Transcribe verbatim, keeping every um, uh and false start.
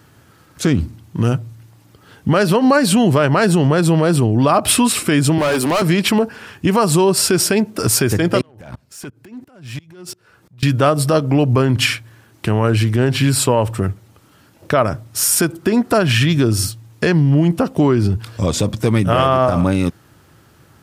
Sim. Né? Mas vamos mais um, vai, mais um, mais um, mais um. O Lapsus fez um, mais uma vítima e vazou sessenta, sessenta, setenta. setenta gigas de dados da Globant, que é uma gigante de software. Cara, setenta gigas é muita coisa. Ó, só para ter uma ideia ah, do tamanho